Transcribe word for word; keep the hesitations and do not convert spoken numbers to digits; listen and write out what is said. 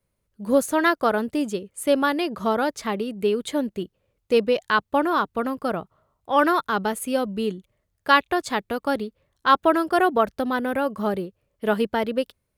ଘୋଷଣା କରନ୍ତି ଯେ ସେମାନେ ଘର ଛାଡ଼ି ଦେଉଛନ୍ତି, ତେବେ ଆପଣ ଆପଣଙ୍କର ଅଣଆବାସୀୟ ବିଲ୍ କାଟଛାଟ କରି ଆପଣଙ୍କର ବର୍ତ୍ତମାନର ଘରେ ରହିପାରିବେ କି?